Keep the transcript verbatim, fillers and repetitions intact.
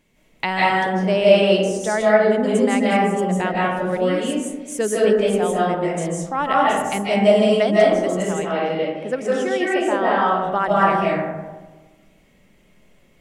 And they started women's magazines in about the forties so that they could sell women's products. And then they invented, this is how I did it, because I was curious about body hair.